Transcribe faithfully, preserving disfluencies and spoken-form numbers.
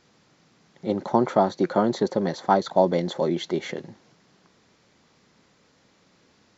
In contrast the current system has five score bands for each station.